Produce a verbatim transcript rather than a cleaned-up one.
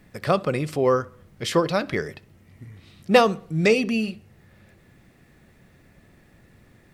the company for a short time period. Now, maybe